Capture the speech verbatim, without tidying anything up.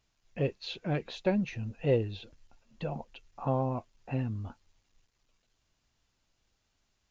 Its extension is .rm.